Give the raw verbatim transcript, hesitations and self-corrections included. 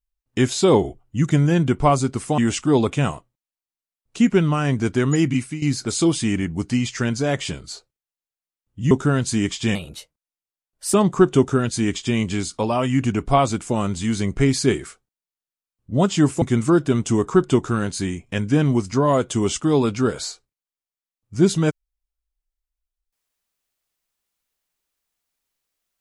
If so, you can then deposit the funds to your Skrill account. Keep in mind that there may be fees associated with these transactions. Cryptocurrency exchange. Some cryptocurrency exchanges allow you to deposit funds using PaySafe. Once your funds, convert them to a cryptocurrency and then withdraw it to a Skrill address. This method